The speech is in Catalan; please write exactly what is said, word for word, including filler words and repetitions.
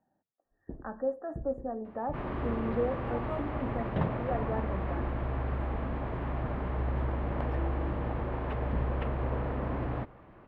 Aquesta especialitat tingué èxit i s'enriquí al llarg dels anys.